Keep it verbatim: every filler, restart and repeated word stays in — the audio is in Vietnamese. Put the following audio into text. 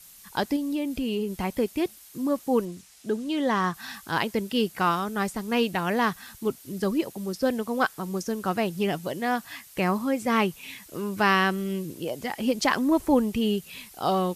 À, tuy nhiên thì hình thái thời tiết mưa phùn đúng như là à, anh Tuấn Kỳ có nói sáng nay, đó là một dấu hiệu của mùa xuân đúng không ạ? Và mùa xuân có vẻ như là vẫn uh, kéo hơi dài. Và um, hiện, hiện trạng mưa phùn thì uh,